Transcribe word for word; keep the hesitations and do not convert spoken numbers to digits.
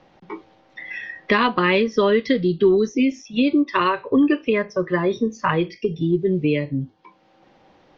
Dabei sollte die Dosis jeden Tag ungefähr zur gleichen Zeit gegeben werden.